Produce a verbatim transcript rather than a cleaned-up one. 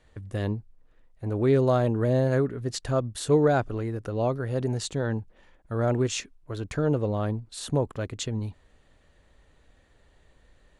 then, and the whale line ran out of its tub so rapidly that the loggerhead in the stern, around which was a turn of the line, smoked like a chimney.